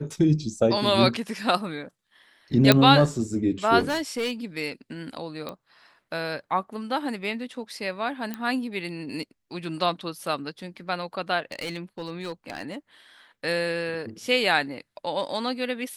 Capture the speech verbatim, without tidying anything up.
yaptığı için sanki Ona gün vakit kalmıyor. Ya ba inanılmaz hızlı geçiyor. bazen şey gibi mm, oluyor. Ee, aklımda hani benim de çok şey var. Hani hangi birinin ucundan tutsam da. Çünkü ben o kadar elim kolum yok yani. Ee, şey yani o- ona göre bir